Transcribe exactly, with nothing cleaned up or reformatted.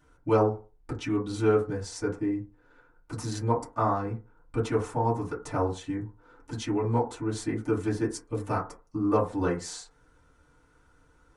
"Well, but you observe, miss," said he, "that it is not I, but your father that tells you that you are not to receive the visits of that Lovelace."